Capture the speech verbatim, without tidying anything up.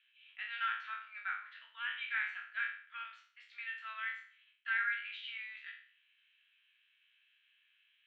And they're not talking about, which a lot of you guys have gut problems, histamine intolerance, thyroid issues, or